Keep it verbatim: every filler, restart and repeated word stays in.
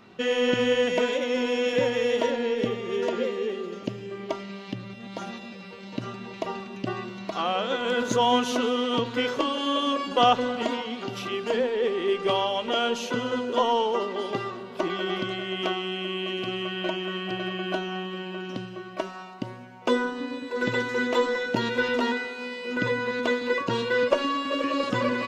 از عاشقی خود بحری چی بیگانه شد